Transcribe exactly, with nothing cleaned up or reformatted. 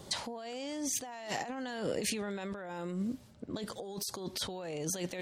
toys that, I don't know if you remember them, like old school toys. Like they're